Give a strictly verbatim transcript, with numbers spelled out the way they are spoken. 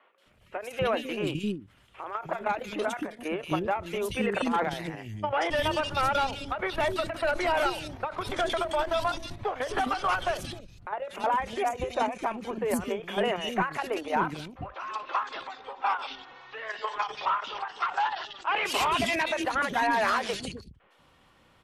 सनी देओल जी, हम आपका गाड़ी चुरा करके पंजाब से यूपी लेकर भाग आए हैं। तो वही लेना बस मैं आ रहा हूँ, अभी फ्लाइट पकड़ कर अभी आ रहा हूँ। मैं कुछ घंटे में पहुँच जाऊंगा तो हेडा मत आते। अरे फ्लाइट से आइए चाहे टेम्पू से, हम यही खड़े हैं, क्या कर लेंगे आप? अरे भाग लेना तो जहाँ गया यहाँ